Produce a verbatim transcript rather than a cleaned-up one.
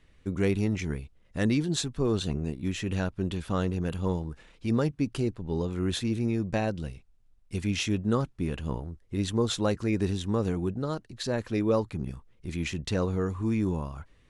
to great injury, and even supposing that you should happen to find him at home, he might be capable of receiving you badly. If he should not be at home, it is most likely that his mother would not exactly welcome you if you should tell her who you are